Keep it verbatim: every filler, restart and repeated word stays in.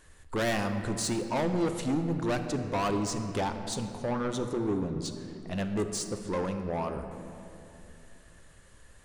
Graham could see only a few neglected bodies in gaps and corners of the ruins and amidst the flowing water.